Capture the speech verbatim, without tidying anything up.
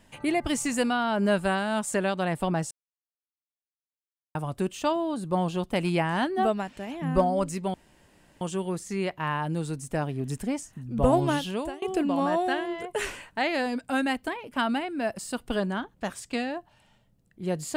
Il est précisément neuf heures, c'est l'heure de l'information. Avant toute chose, bonjour Taliane. Bon matin. Anne. Bon, on dit bon. Bonjour aussi à nos auditeurs et auditrices. Bon bonjour, matin tout le bon monde. Matin. Hey, un, un matin quand même surprenant parce que il y a du